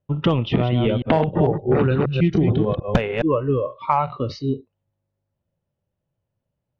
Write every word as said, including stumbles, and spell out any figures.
政权也包括无人居住的北厄勒哈克斯。